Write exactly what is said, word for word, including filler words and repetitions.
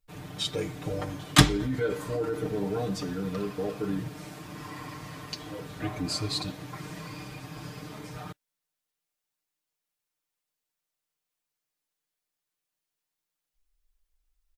state coins. So you have four different little runs here, and they're all pretty, pretty consistent.